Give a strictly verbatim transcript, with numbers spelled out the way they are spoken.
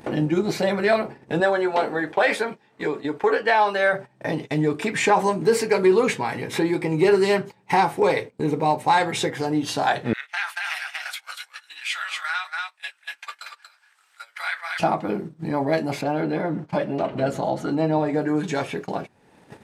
and do the same with the other. And then when you want to replace them, you'll, you'll put it down there, and, and you'll keep shuffling. This is going to be loose, mind you, so you can get it in halfway. There's about five or six on each side. Mm-hmm. Top it, you know, right in the center there and tighten it up. That's all. And then all you got to do is adjust your clutch.